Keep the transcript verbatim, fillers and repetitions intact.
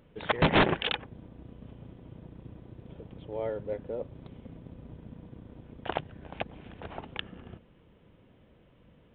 This here. Put this wire back up.